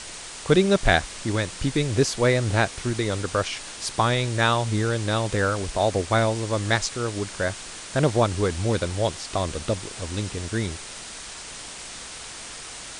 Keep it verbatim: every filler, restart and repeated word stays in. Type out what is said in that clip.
Quitting the path, he went peeping this way and that through the underbrush, spying now here and now there with all the wiles of a master of woodcraft, and of one who had more than once donned a doublet of Lincoln green.